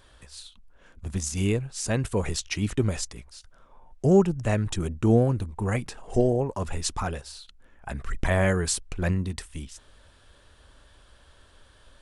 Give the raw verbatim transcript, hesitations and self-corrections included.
The vizier sent for his chief domestics, ordered them to adorn the great hall of his palace, and prepare a splendid feast.